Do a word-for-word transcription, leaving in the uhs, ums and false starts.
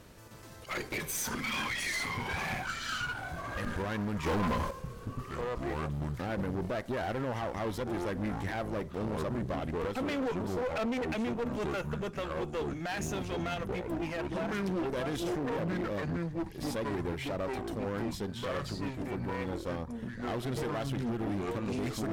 I can smell you. And Brian Munjoma. Alright, man, we're back. Yeah, I don't know how how's that. It's like we have like almost everybody. But I mean, what, I mean, I mean, with, with the with the with the massive amount of people we have left. That is true. I mean, um, segue there. Shout out to Torrance and shout out to Ricky for joining us. Uh, I was gonna say last week, literally, a couple of weeks ago.